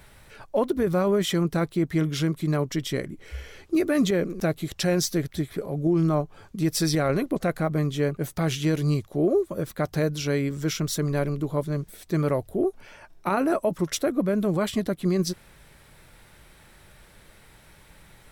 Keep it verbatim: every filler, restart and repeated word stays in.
Odbywały się takie pielgrzymki nauczycieli. Nie będzie takich częstych, tych ogólnodiecezjalnych, bo taka będzie w październiku w katedrze i w Wyższym Seminarium Duchownym w tym roku, ale oprócz tego będą właśnie takie między